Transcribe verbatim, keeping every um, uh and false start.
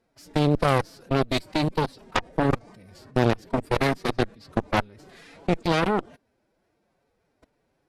distintas, los distintos aportes de las conferencias episcopales. Y claro,